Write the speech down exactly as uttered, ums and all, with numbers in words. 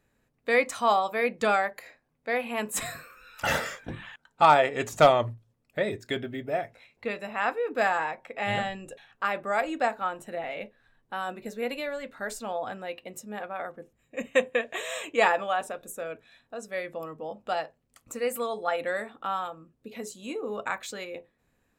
Very tall, very dark, very handsome. Hi, it's Tom. Hey, it's good to be back. Good to have you back. And yeah. I brought you back on today um, because we had to get really personal and like intimate about our... yeah, in the last episode. That was very vulnerable. But today's a little lighter um, because you actually